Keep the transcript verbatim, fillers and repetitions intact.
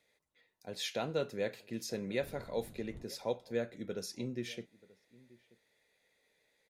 Als Standardwerk gilt sein mehrfach aufgelegtes Hauptwerk über das indische